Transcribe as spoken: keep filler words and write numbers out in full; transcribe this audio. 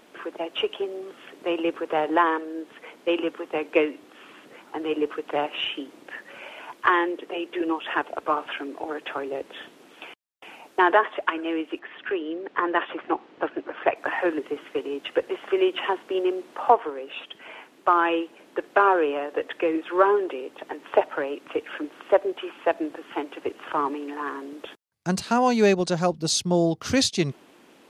with their chickens, they live with their lambs, they live with their goats, and they live with their sheep. And they do not have a bathroom or a toilet. Now that I know is extreme, and that is not doesn't reflect the whole of this village, but this village has been impoverished by the barrier that goes round it and separates it from seventy-seven percent of its farming land. And how are you able to help the small Christian?